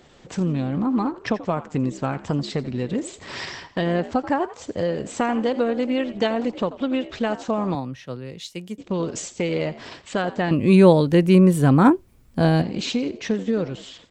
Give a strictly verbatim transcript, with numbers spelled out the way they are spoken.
Katılmıyorum ama çok vaktimiz var, tanışabiliriz. E, fakat e, sen de böyle bir derli toplu bir platform olmuş oluyor. İşte git bu siteye zaten üye ol dediğimiz zaman e, işi çözüyoruz.